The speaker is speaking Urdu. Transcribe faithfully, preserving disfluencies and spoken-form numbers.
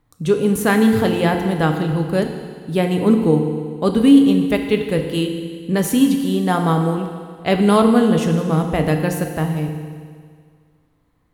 جو انسانی خلیات میں داخل ہو کر یعنی ان کو عدوی انفیکٹڈ کر کے نسیج کی نامعمول ایب نارمل نشو و نما پیدا کر سکتا ہے۔